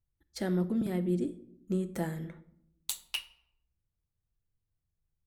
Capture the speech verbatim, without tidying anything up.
kya makumi abiri n'itaano.